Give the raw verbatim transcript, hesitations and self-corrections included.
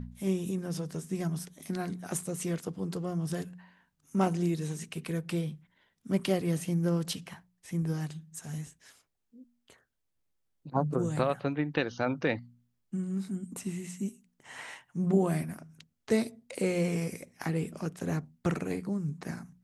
eh, y nosotros, digamos, en al- hasta cierto punto podemos ser más libres, así que creo que me quedaría siendo chica, sin dudar, ¿sabes? Ah, pues está Bueno, bastante interesante. ujú, sí, sí, sí. Bueno, te eh, haré otra pregunta.